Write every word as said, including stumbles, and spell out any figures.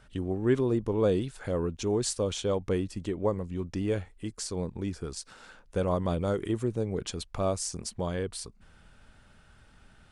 You will readily believe how rejoiced I shall be to get one of your dear, excellent letters, that I may know everything which has passed since my absence.